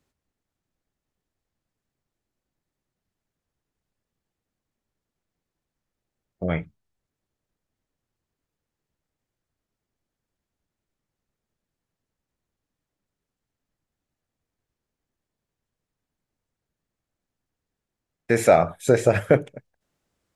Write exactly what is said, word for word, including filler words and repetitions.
Oui, c'est ça, c'est ça.